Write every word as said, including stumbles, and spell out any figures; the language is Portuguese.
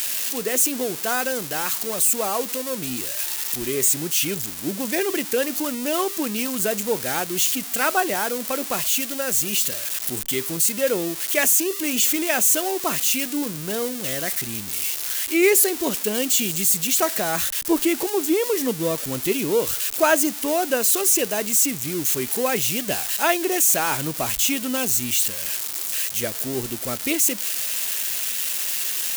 pudessem voltar a andar com a sua autonomia. Por esse motivo, o governo britânico não puniu os advogados que trabalharam para o partido nazista, porque considerou que a simples filiação ao partido não era crime. E isso é importante de se destacar, porque, como vimos no bloco anterior, quase toda a sociedade civil foi coagida a ingressar no partido nazista. De acordo com a percepção